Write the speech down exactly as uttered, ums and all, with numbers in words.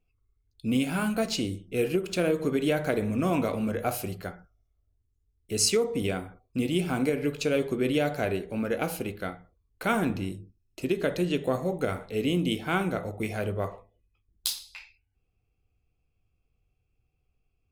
Nihanga ki eririkukirayo kuba eryakare munonga omuri Afrika? Ethiopia niryo ihanga eririkukirayo kuba eryakare omuri Afrika kandi tirikategekwahoga erindi ihanga okwiharibaho.